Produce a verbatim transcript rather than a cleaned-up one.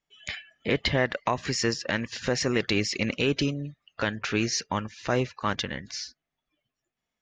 It had offices and facilities in eighteen countries on five continents.